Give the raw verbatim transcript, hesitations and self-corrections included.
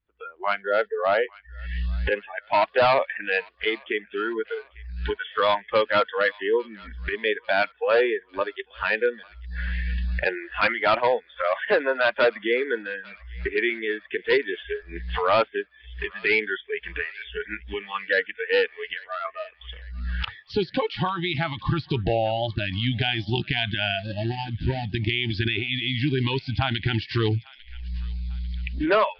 the line drive to right. Then I popped out, and then Abe came through with a with a strong poke out to right field, and they made a bad play and let it get behind him, and, and Jaime got home. So, and then that tied the game, and then the hitting is contagious, and for us, it's it's dangerously contagious. When one guy gets a hit, we get riled up. So. So does Coach Harvey have a crystal ball that you guys look at uh, a lot throughout the games, and it, it, usually most of the time it comes true? No,